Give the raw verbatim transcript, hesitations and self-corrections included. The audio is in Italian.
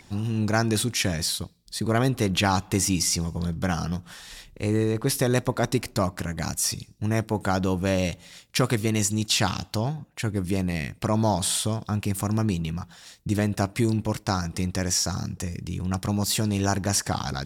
un grande successo, sicuramente è già attesissimo come brano. E questa è l'epoca TikTok, ragazzi, un'epoca dove ciò che viene snitchato, ciò che viene promosso anche in forma minima diventa più importante e interessante di una promozione in larga scala